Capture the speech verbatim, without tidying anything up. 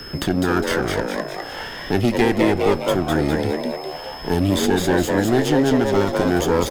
to nurture it. And he gave me a book to read, and he said, there's religion in the book and there's also